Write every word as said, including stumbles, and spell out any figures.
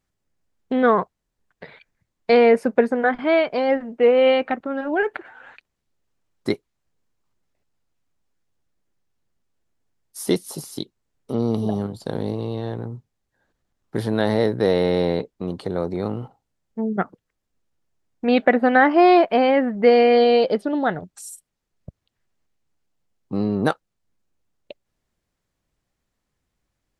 No, eh, su personaje es de Cartoon Network. Sí, sí, sí, sí. Eh, vamos a ver. Personaje de Nickelodeon. No. Mi personaje es de... es un humano. No,